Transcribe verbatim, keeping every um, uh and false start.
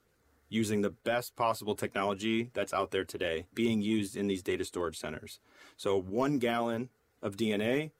using the best possible technology that's out there today being used in these data storage centers. So one gallon of D N A